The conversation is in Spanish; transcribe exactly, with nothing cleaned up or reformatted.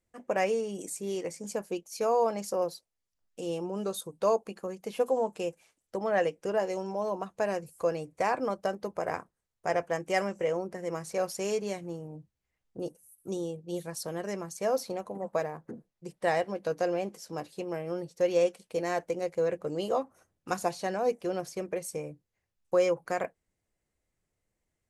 Por ahí, sí, la ciencia ficción, esos eh, mundos utópicos, ¿viste? Yo como que tomo la lectura de un modo más para desconectar, no tanto para, para plantearme preguntas demasiado serias ni, ni, ni, ni razonar demasiado, sino como para distraerme totalmente, sumergirme en una historia X que nada tenga que ver conmigo, más allá, ¿no? De que uno siempre se puede buscar.